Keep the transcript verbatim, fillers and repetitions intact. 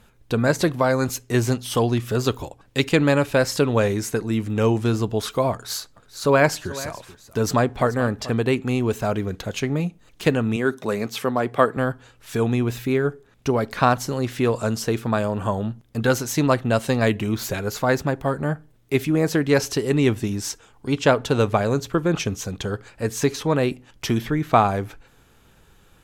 Domestic violence isn't solely physical. It can manifest in ways that leave no visible scars. So ask yourself, does my partner intimidate me without even touching me? Can a mere glance from my partner fill me with fear? Do I constantly feel unsafe in my own home? And does it seem like nothing I do satisfies my partner? If you answered yes to any of these, reach out to the Violence Prevention Center at six one eight, two three five,